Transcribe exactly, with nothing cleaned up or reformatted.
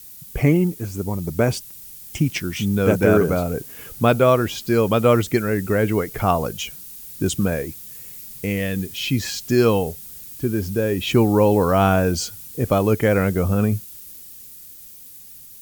pain is the, one of the best teachers no that doubt there is. About it. My daughter's still, my daughter's getting ready to graduate college this May, and she's still, to this day, she'll roll her eyes if I look at her and I go, honey,